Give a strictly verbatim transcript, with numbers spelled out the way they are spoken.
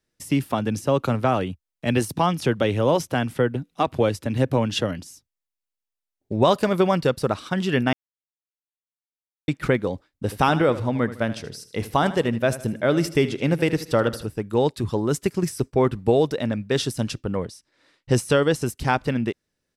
C fund in Silicon Valley and is sponsored by Hillel Stanford, Upwest, and Hippo Insurance. Welcome everyone to episode one hundred nine. Kriegel, the founder of Homeward Ventures, a fund that invests in early-stage innovative startups with a goal to holistically support bold and ambitious entrepreneurs. His service is captain in the